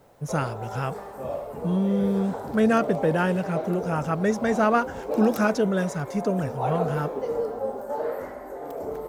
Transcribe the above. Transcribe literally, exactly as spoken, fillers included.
สามเหรอครับอืมไม่น่าเป็นไปได้นะครับคุณลูกค้าครับไม่ไม่ทราบว่าคุณลูกค้าเจอแมลงสาบที่ตรงไหนของห้องครับ